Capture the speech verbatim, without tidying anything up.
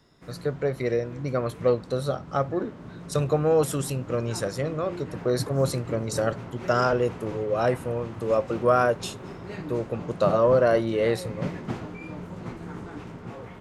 Los que prefieren, digamos, productos a- Apple son como su sincronización, ¿no? Que tú puedes como sincronizar tu tablet, tu iPhone, tu Apple Watch, tu computadora y eso, ¿no?